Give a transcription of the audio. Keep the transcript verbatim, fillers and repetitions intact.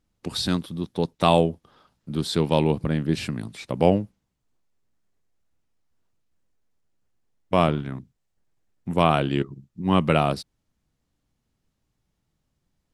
por cento do total do seu valor para investimentos, tá bom? Vale, vale. Um abraço.